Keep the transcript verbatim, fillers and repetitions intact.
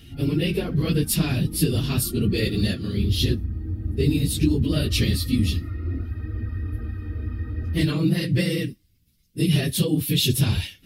And when they got Brother Todd to the hospital bed in that Marine ship, they needed to do a blood transfusion. And on that bed, they had told Fisher Ty,